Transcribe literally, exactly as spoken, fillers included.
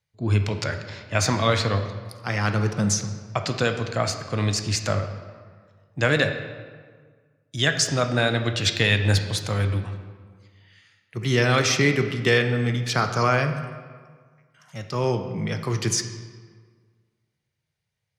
u hypoték. Já jsem Aleš Roth. A já David Mencl. A toto je podcast Ekonomických staveb. Davide, jak snadné nebo těžké je dnes postavit dům? Dobrý den, Aleši, dobrý den, milí přátelé. Je to jako vždycky